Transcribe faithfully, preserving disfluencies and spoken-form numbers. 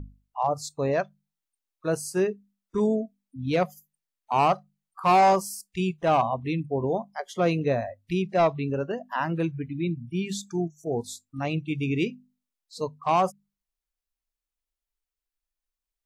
r square plus two f r cos theta அப்படின்னு போடுவோம். ஆக்சுவலா இங்க theta அப்படிங்கிறது angle between these two force ninety degree. So cos